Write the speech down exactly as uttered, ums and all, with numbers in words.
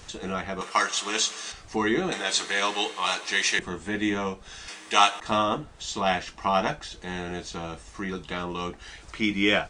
And I have a parts list for you, and that's available at j schaefer video dot com slash products, and it's a free download P D F.